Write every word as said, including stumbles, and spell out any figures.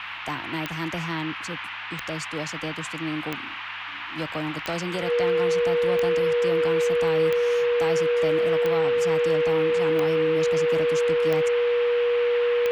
Tää, näitähän tehdään sit yhteistyössä tietysti niin kuin joko jonkun toisen kirjoittajan kanssa tai tuotantoyhtiön kanssa tai, tai sitten elokuvasäätiöltä on saanut aiemmin myös käsikirjoitustukia.